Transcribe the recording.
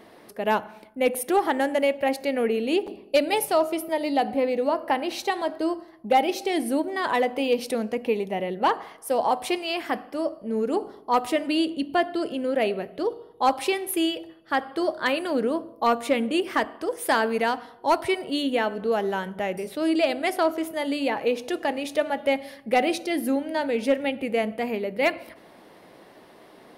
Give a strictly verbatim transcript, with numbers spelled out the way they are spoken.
Next ಹನ್ನೊಂದನೇ ಪ್ರಶ್ನೆ ನೋಡಿ, ಇಲ್ಲಿ ಎಂಎಸ್ ಆಫೀಸ್ ನಲ್ಲಿ ಲಭ್ಯವಿರುವ ಕನಿಷ್ಠ ಮತ್ತು ಗರಿಷ್ಠ ಝೂಮ್ ನ ಅಳತೆ ಎಷ್ಟು ಅಂತ ಕೇಳಿದ್ದಾರೆ ಅಲ್ವಾ. ಸೊ ಆಪ್ಷನ್ ಎ ಹತ್ತು ನೂರು, ಆಪ್ಷನ್ ಬಿ ಇಪ್ಪತ್ತು ಇನ್ನೂರ ಐವತ್ತು, ಆಪ್ಷನ್ ಸಿ ಹತ್ತು ಐನೂರು, ಆಪ್ಷನ್ ಡಿ ಹತ್ತು ಸಾವಿರ, ಆಪ್ಷನ್ ಇ ಯಾವುದು ಅಲ್ಲ ಅಂತ ಇದೆ. ಸೊ ಇಲ್ಲಿ ಎಮ್ ಎಸ್ ಆಫೀಸ್ನಲ್ಲಿ ಎಷ್ಟು ಕನಿಷ್ಠ ಮತ್ತು ಗರಿಷ್ಠ ಝೂಮ್ನ ಮೆಜರ್ಮೆಂಟ್ ಇದೆ ಅಂತ ಹೇಳಿದ್ರೆ